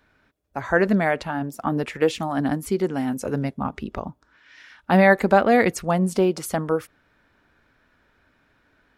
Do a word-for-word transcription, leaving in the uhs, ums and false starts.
The heart of the Maritimes on the traditional and unceded lands of the Mi'kmaq people. I'm Erica Butler. It's Wednesday, December